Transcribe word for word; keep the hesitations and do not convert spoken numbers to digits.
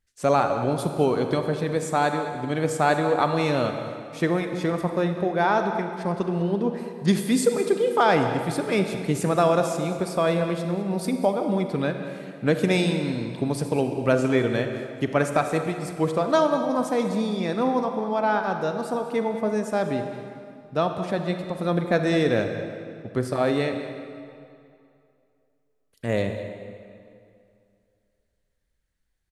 Sei lá, vamos supor, eu tenho uma festa de aniversário, do meu aniversário amanhã. Chego, em- chego na faculdade empolgado, quero chamar todo mundo. Dificilmente alguém vai, dificilmente. Porque em cima da hora, sim, o pessoal aí realmente não, não se empolga muito, né? Não é que nem, como você falou, o brasileiro, né? Que parece estar sempre disposto a, não, não vamos na saidinha, não vamos na comemorada, não sei lá o que vamos fazer, sabe? Dá uma puxadinha aqui pra fazer uma brincadeira. O pessoal aí é. É.